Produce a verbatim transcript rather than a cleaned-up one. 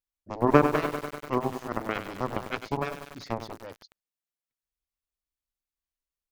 Normalment feu ferment de doble mètode i sense text.